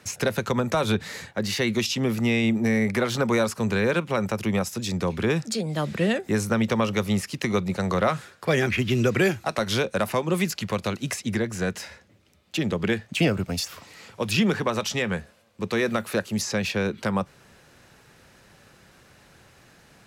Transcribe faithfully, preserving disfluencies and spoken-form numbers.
Strefę komentarzy, a dzisiaj gościmy w niej Grażynę Bojarską-Drejer, Planeta Trójmiasto. Dzień dobry. Dzień dobry. Jest z nami Tomasz Gawliński, Tygodnik Angora. Kłaniam się, dzień dobry. A także Rafał Mrowicki, portal X Y Z. Dzień dobry. Dzień dobry państwu. Od zimy chyba zaczniemy, bo to jednak w jakimś sensie temat